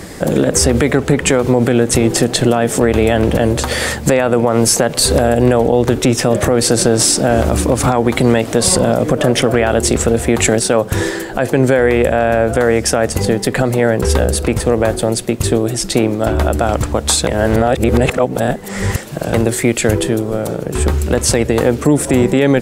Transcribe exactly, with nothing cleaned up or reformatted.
uh, let's say, bigger picture of mobility to, to life, really, and, and they are the ones that uh, know all the detailed processes uh, of, of how we can make this uh, a potential reality for the future. So I've been very, uh, very excited to, to come here and uh, speak to Roberto and speak to his team uh, about what uh, and even in the future to, uh, to, let's say, the, improve the, the image